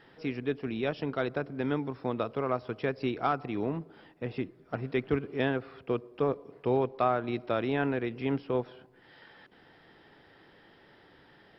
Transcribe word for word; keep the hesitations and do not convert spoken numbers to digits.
Județului Iași, în calitate de membru fondator al Asociației Atrium, Arhitecturi Totalitarian Regimes of